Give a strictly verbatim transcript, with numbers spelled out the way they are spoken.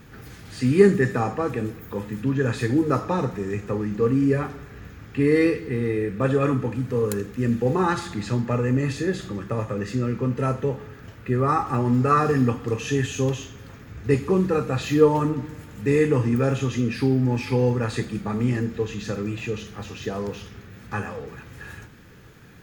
siguiente etapa, que constituye la segunda parte de esta auditoría, que eh, va a llevar un poquito de tiempo más, quizá un par de meses, como estaba establecido en el contrato, que va a ahondar en los procesos de contratación de los diversos insumos, obras, equipamientos y servicios asociados a la obra.